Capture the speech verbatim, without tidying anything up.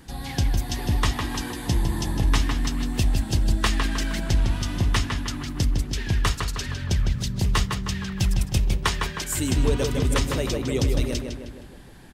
See, where the music play a real player.